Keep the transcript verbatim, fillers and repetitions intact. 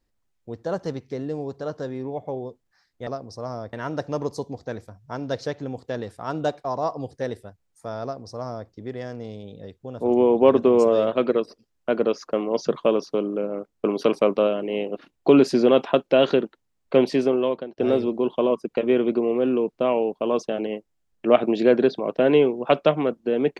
والثلاثه بيتكلموا والثلاثه بيروحوا. يعني لا بصراحه كان عندك نبره صوت مختلفه، عندك شكل مختلف، عندك اراء مختلفه. فلا بصراحه كبير يعني ايقونه في الحاجات وبرضه المصريه. هجرس هجرس كان مؤثر خالص في ال- في المسلسل ده، يعني في كل السيزونات حتى آخر كام سيزون اللي هو كانت الناس ايوه. بتقول خلاص الكبير بيجي ممل وبتاع وخلاص، يعني الواحد مش قادر يسمعه تاني. وحتى أحمد مكي